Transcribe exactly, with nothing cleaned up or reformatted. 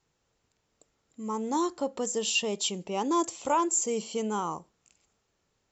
монако псж чемпионат франции финал